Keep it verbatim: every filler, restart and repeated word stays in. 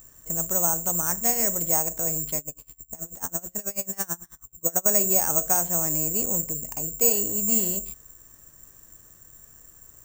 చిన్నప్పుడు వాళ్ళతో మాట్లాడేటప్పుడు జాగ్రత్త వహించండి, లేకపోతే అనవసరమైన గొడవలు అయ్యే అవకాశం అనేది ఉంటుంది. అయితే ఇది